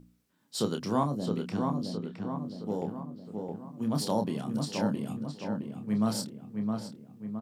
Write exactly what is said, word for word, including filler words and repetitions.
So the draw then so the becomes, draw, so the becomes well, well, we must all be on this journey. On this journey. We must, we must, we must.